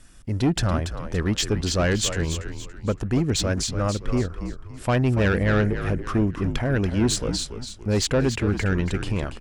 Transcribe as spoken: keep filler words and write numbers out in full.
In due time, they reached the desired stream, but the beaver signs did not appear. Finding their errand had proved entirely useless, they started to return into camp.